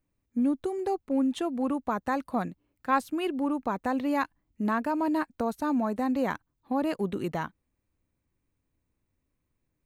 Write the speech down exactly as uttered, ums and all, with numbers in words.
ᱧᱩᱛᱩᱢ ᱫᱚ ᱯᱩᱧᱪᱚ ᱵᱩᱨᱩ ᱯᱟᱛᱟᱞ ᱠᱷᱚᱱ ᱠᱟᱥᱢᱤᱨ ᱵᱩᱨᱩ ᱯᱟᱛᱟᱞ ᱨᱮᱭᱟᱜ ᱱᱟᱜᱟᱢ ᱟᱱᱟᱜ ᱛᱚᱥᱟ ᱢᱚᱭᱫᱟᱱ ᱨᱮᱭᱟᱜ ᱦᱚᱨᱼᱮ ᱩᱫᱩᱜ ᱮᱫᱟ ᱾